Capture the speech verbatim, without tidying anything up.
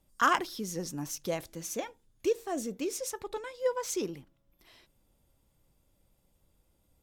άρχιζες να σκέφτεσαι τι θα ζητήσεις από τον Άγιο Βασίλη.